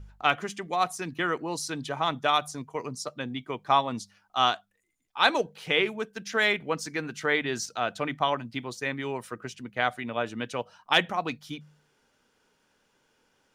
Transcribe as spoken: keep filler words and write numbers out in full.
Uh, Christian Watson, Garrett Wilson, Jahan Dotson, Cortland Sutton, and Nico Collins. Uh, I'm okay with the trade. Once again, the trade is uh, Tony Pollard and Deebo Samuel for Christian McCaffrey and Elijah Mitchell. I'd probably keep